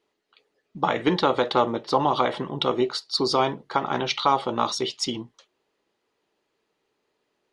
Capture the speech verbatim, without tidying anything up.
Bei Winterwetter mit Sommerreifen unterwegs zu sein, kann eine Strafe nach sich ziehen.